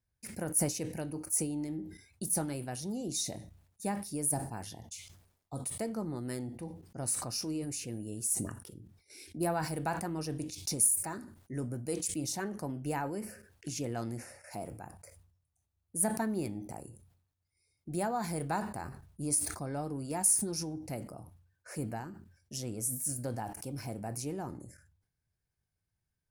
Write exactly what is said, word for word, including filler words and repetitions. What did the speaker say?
w procesie produkcyjnym i co najważniejsze, jak je zaparzać. Od tego momentu rozkoszuję się jej smakiem. Biała herbata może być czysta lub być mieszanką białych i zielonych herbat. Zapamiętaj, biała herbata jest koloru jasno-żółtego, chyba że jest z dodatkiem herbat zielonych.